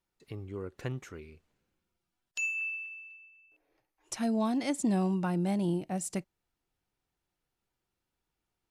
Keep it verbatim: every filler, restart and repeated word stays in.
in your country? Taiwan is known by many as the